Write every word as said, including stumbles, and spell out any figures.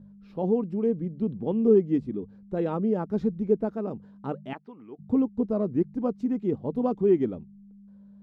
শহর জুড়ে বিদ্যুৎ বন্ধ হয়ে গিয়েছিল, তাই আমি আকাশের দিকে তাকালাম আর এত লক্ষ লক্ষ তারা দেখতে পাচ্ছি দেখে হতবাক হয়ে গেলাম।